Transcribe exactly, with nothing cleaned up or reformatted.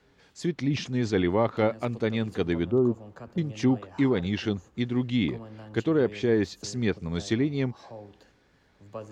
Светличный, Заливаха, Антоненко, Давидович, Пинчук, Иванишин и другие, которые, общаясь с местным населением,